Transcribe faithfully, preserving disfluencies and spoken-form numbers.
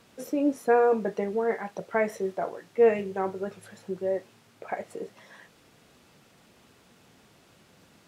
Seen some, but they weren't at the prices that were good. You know, I was looking for some good prices.